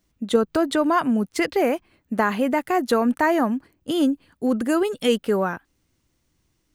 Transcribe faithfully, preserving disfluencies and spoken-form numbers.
ᱡᱚᱛᱚ ᱡᱚᱢᱟᱜ ᱢᱩᱪᱟᱹᱫ ᱨᱮ ᱫᱟᱦᱮ ᱫᱟᱠᱟ ᱡᱚᱢ ᱛᱟᱭᱚᱢ ᱤᱧ ᱩᱫᱽᱜᱟᱹᱣᱤᱧ ᱟᱹᱭᱠᱟᱹᱣᱟ ᱾